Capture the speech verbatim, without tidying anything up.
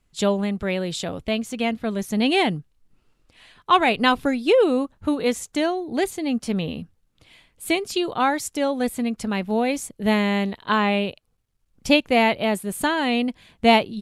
JoLynn Braley Show. Thanks again for listening in. All right, now for you who is still listening to me, since you are still listening to my voice, then I take that as the sign that